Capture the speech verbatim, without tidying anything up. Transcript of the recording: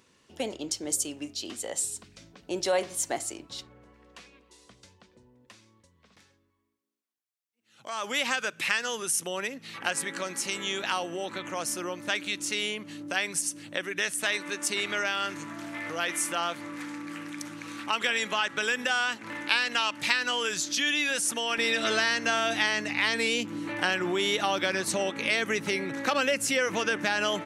Deepen intimacy with Jesus. Enjoy this message. All right, we have a panel this morning as we continue our walk across the room. Thank you, team. Thanks, every. Let's thank the team around. Great stuff. I'm going to invite Belinda, and our panel is Judy this morning, Orlando, and Annie, and we are going to talk everything. Come on, let's hear it for the panel.